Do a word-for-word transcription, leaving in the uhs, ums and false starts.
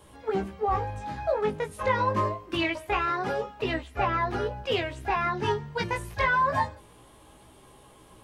With what? With a stone? Dear Sally, dear Sally, dear Sally, with a stone?